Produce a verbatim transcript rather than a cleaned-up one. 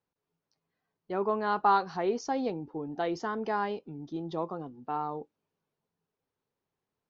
有個亞伯喺西營盤第三街唔見左個銀包